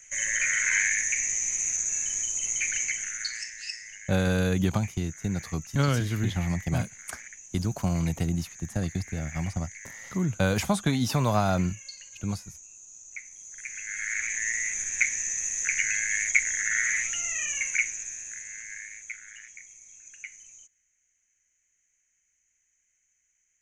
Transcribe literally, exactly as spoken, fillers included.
Euh, Gapin qui était notre petit ah ouais, j'ai changement de caméra. Ouais. Et donc on est allé discuter de ça avec eux, c'était vraiment sympa. Cool. Euh, je pense qu'ici on aura justement ça.